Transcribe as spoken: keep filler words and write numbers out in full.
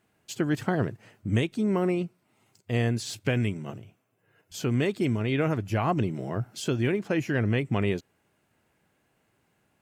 to retirement. Making money and spending money. So making money, you don't have a job anymore. So the only place you're going to make money is